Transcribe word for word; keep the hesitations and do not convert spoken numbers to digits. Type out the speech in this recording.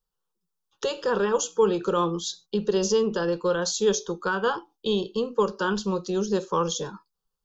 Té carreus policroms i presenta decoració estucada i importants motius de forja.